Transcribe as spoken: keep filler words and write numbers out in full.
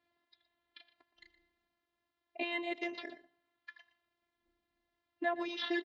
and hit enter. Now we should